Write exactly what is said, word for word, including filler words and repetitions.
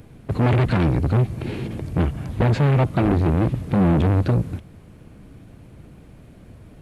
kemerdekaan gitu kan. Nah, yang saya harapkan di sini pengunjung itu